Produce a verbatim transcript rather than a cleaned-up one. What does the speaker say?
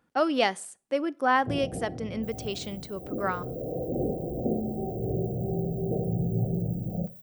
Oh, yes, they would gladly accept an invitation to a pogrom.